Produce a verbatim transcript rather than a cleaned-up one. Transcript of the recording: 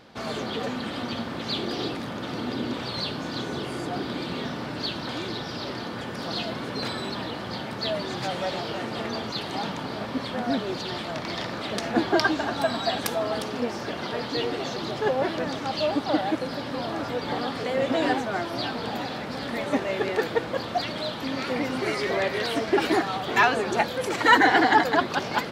That was intense.